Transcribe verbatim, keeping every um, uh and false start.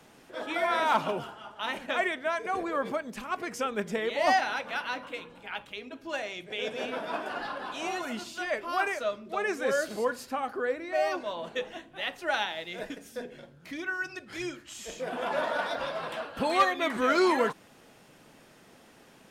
Wow! I, have... I did not know we were putting topics on the table. Yeah, I got. I came. I came to play, baby. Holy is shit! What is, what is this? Sports talk radio? Mammal. That's right. It's Cooter and the Gooch. Pour in the brew.